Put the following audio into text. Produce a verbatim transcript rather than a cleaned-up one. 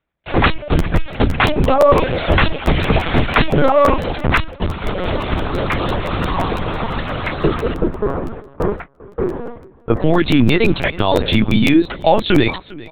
No. No. The four G knitting technology we used also makes